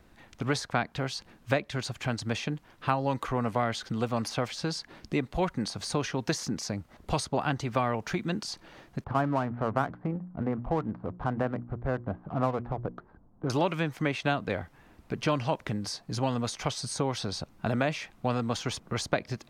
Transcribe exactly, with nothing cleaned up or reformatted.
The risk factors, vectors of transmission, how long coronavirus can live on surfaces, the importance of social distancing, possible antiviral treatments, the timeline for a vaccine, and the importance of pandemic preparedness and other topics. There's a lot of information out there, but Johns Hopkins is one of the most trusted sources, and Amesh, one of the most res- respected